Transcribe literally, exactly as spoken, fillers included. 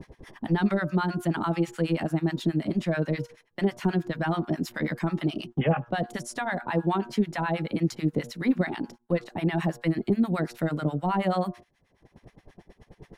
a number of months. And obviously, as I mentioned in the intro, there's been a ton of developments for your company. Yeah. But to start, I want to dive into this rebrand, which I know has been in the works for a little while.